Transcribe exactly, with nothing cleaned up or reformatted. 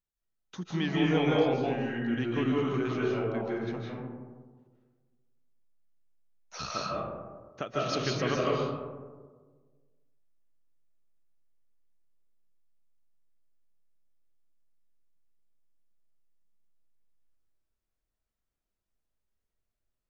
Toutes mes journées en rentrant du, de l'école ou du collège, je faisais en P E prédiction. T'as t'as fait sur quel serveur, toi?